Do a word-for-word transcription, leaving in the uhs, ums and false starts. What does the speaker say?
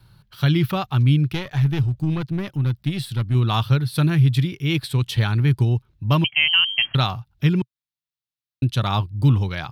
خلیفہ امین کے عہد حکومت میں انتیس ربیع الاخر سنہ ہجری ایک سو چھیانوے کو بم علم چراغ گل ہو گیا۔